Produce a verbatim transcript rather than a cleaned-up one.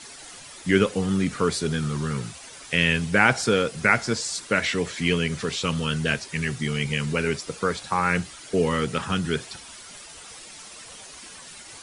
You're the only person in the room. And that's a that's a special feeling for someone that's interviewing him, whether it's the first time or the hundredth time.